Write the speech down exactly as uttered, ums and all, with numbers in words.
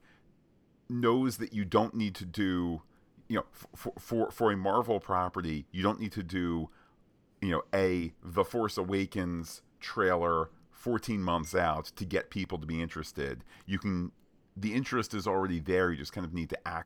knows that you don't need to do, you know, for, for, for a Marvel property, you don't need to do, you know, a The Force Awakens trailer fourteen months out to get people to be interested. You can, the interest is already there. You just kind of need to act